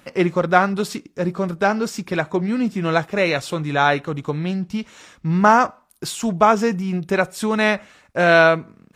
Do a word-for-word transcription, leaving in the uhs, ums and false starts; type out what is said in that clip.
e ricordandosi, ricordandosi che la community non la crei a suon di like o di commenti, ma su base di interazione eh,